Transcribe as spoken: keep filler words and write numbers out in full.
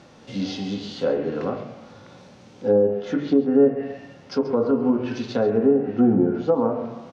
cinsizlik hikayeleri var. Ee, Türkiye'de de çok fazla bu tür hikayeleri duymuyoruz ama